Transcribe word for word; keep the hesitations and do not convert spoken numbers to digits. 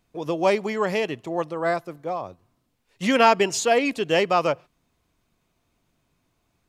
well, the way we were headed toward the wrath of God. You and I have been saved today by the